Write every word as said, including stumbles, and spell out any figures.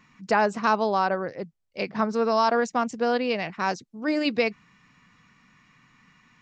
does have a lot of, it, it comes with a lot of responsibility, and it has really big